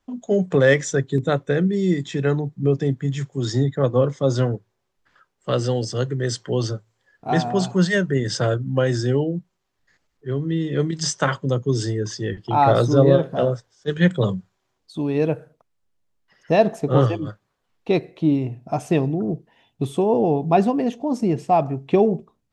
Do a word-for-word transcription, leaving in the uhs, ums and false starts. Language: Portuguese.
Complexa aqui, tá até me tirando o meu tempinho de cozinha, que eu adoro fazer um, fazer uns rango. Minha esposa, minha esposa Ah, cozinha bem, sabe? Mas eu, eu me, eu me destaco na cozinha, assim, aqui em ah, casa, zoeira, ela, ela cara. sempre reclama. Zoeira. Sério que você consegue? Aham. Que que assim, eu não, eu sou mais ou menos de cozinha, sabe? O que eu